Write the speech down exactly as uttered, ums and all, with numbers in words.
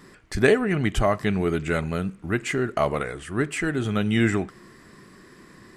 Today we're going to be talking with a gentleman, Richard Alvarez. Richard is an unusual